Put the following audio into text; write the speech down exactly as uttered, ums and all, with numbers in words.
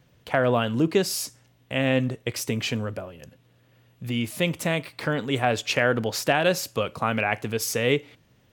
Caroline Lucas, and Extinction Rebellion. The think tank currently has charitable status, but climate activists say